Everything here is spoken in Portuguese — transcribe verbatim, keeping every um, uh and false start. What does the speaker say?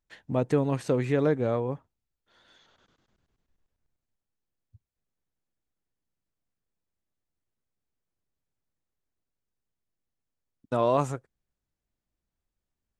Bateu uma nostalgia legal, ó. Nossa,